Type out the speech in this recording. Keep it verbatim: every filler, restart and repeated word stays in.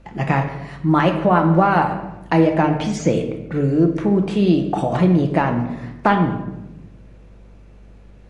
นะคะหมายความว่าอัยการพิเศษหรือผู้ที่ขอให้มีการตั้ง